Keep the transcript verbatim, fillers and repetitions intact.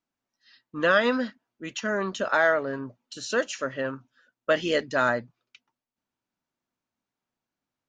Niamh returned to Ireland to search for him, but he had died.